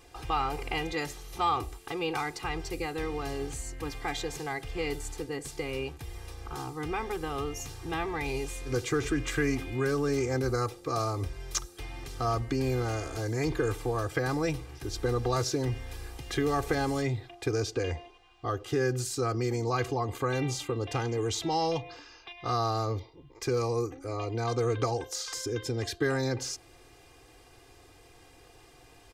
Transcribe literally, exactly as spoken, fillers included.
bunk and just thump. I mean, our time together was, was precious, and our kids to this day uh, remember those memories. The church retreat really ended up um, uh, being a, an anchor for our family. It's been a blessing to our family to this day. Our kids uh, meeting lifelong friends from the time they were small uh, till uh, now they're adults. It's an experience.